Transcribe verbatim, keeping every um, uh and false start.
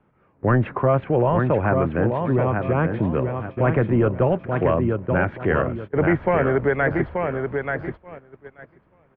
Orange Cross will also Orange have Cross events throughout have Jacksonville, events like at the Adult Club like at the Adult Mascaras. It'll be fun. It'll be a nice fun. It'll be a nice fun. It'll be a nice fun.